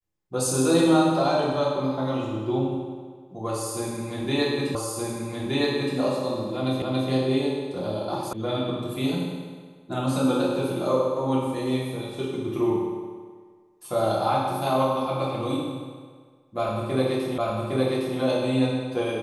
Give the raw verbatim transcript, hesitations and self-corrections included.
بس زي ما انت عارف بقى كل حاجة مش بتدوم. وبس ان ديت جت بس ان ديت جت لي اصلا اللي انا في... انا فيها ديت آه، احسن اللي انا كنت فيها. ان انا مثلا بدأت في الاول في ايه في شركة بترول. فقعدت فيها برضه حبة حلوين. بعد كده جت لي بعد كده جت لي بقى ديت